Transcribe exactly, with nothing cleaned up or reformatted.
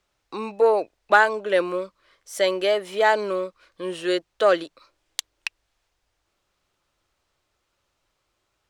mbo kpanglemu senge vianu nzue toli.